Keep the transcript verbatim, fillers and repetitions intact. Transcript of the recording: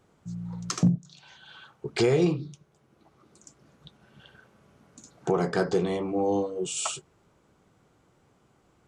Ok. Por acá tenemos